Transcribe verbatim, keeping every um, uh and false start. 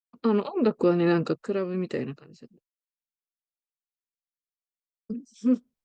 あの、音楽はね、なんかクラブみたいな感じ。うん。